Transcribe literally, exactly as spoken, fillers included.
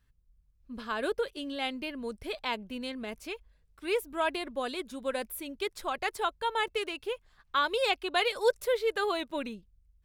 ভারত ও ইংল্যাণ্ডের মধ্যে একদিনের ম্যাচে ক্রিস ব্রডের বলে যুবরাজ সিংকে ছ'টা ছক্কা মারতে দেখে আমি একেবারে উচ্ছ্বসিত হয়ে পড়ি।